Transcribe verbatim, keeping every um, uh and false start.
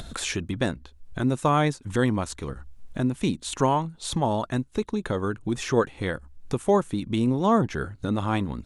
should be bent, and the thighs very muscular, and the feet strong, small, and thickly covered with short hair, the forefeet being larger than the hind ones.